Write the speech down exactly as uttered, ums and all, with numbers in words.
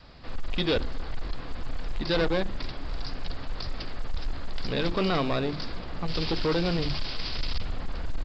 किधर किधर है बे? मेरे को ना हमारी, हम तुमको छोड़ेगा नहीं।